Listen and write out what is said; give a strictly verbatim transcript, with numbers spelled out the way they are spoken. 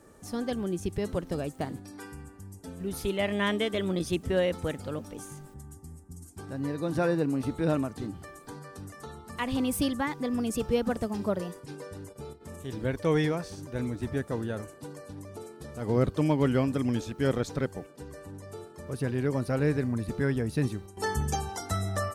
Son del municipio de Puerto Gaitán. Lucila Hernández del municipio de Puerto López. Daniel González del municipio de San Martín. Argenis Silva del municipio de Puerto Concordia. Gilberto Vivas del municipio de Cabullaro. Dagoberto Mogollón del municipio de Restrepo. José Alirio González del municipio de Villavicencio.